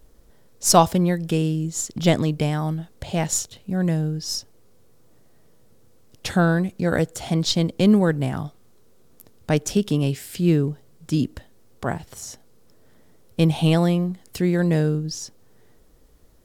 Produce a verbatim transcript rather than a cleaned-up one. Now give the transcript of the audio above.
Soften your gaze gently down past your nose. Turn your attention inward now by taking a few deep breaths. Inhaling through your nose